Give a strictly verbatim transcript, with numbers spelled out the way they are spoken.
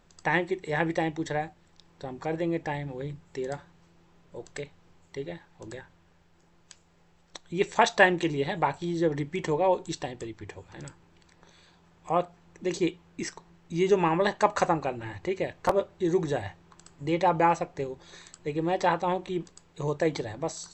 Time की यहाँ भी टाइम पूछ रहा है तो हम कर देंगे टाइम वही तेरह। ओके ठीक है, हो गया। ये फर्स्ट टाइम के लिए है, बाकी जब रिपीट होगा वो इस टाइम पे रिपीट होगा, है ना। और देखिए इसको, ये जो मामला है कब ख़त्म करना है, ठीक है, कब ये रुक जाए। डेट आप बना सकते हो, लेकिन मैं चाहता हूँ कि होता ही चला है, बस